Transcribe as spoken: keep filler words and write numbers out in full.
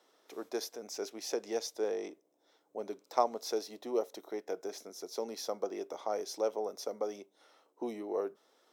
or distance, as we said yesterday, when the Talmud says you do have to create that distance, it's only somebody at the highest level and somebody who you are